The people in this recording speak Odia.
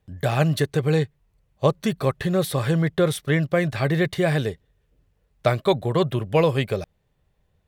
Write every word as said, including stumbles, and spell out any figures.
ଡାନ୍ ଯେତେବେଳେ ଅତି କଠିନ ଶହେ ମିଟର ସ୍ପ୍ରିଣ୍ଟ ପାଇଁ ଧାଡ଼ିରେ ଠିଆ ହେଲେ, ତାଙ୍କ ଗୋଡ଼ ଦୁର୍ବଳ ହୋଇଗଲା।